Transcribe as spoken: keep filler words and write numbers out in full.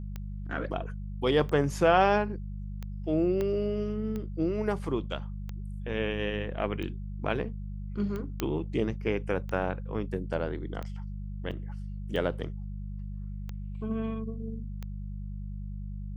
A ver. Vale. Voy a pensar un, una fruta, eh, Abril, ¿vale? Uh-huh. Tú tienes que tratar o intentar adivinarla. Venga, ya la tengo. Mm.